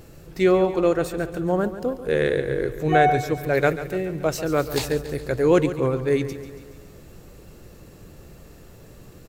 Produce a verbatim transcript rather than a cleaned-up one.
Dio colaboración hasta el momento, eh, fue una detención flagrante en base a los antecedentes categóricos de I T I.